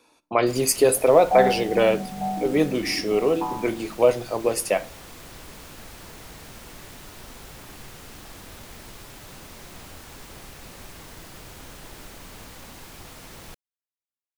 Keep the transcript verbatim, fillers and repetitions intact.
Мальдивские острова также играют ведущую роль в других важных областях.